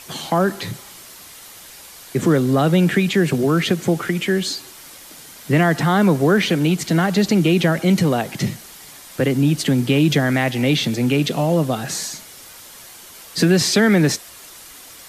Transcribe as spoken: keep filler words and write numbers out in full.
heart, if we're loving creatures, worshipful creatures, then our time of worship needs to not just engage our intellect, but it needs to engage our imaginations, engage all of us. So this sermon, this